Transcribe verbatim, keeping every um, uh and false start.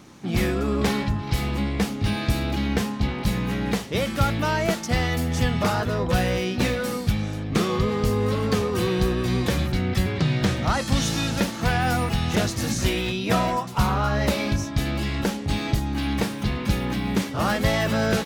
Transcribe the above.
You, it got my attention by the way you move. I pushed through the crowd just to see your eyes. I never